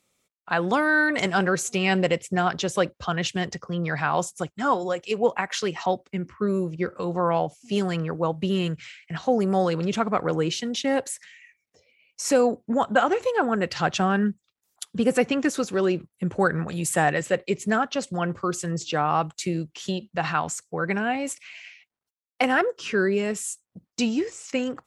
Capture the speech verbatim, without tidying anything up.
I learn and understand that it's not just like punishment to clean your house. It's like, no, like it will actually help improve your overall feeling, your well-being. And holy moly, when you talk about relationships. So what, the other thing I wanted to touch on, because I think this was really important, what you said, is that it's not just one person's job to keep the house organized. And I'm curious, do you think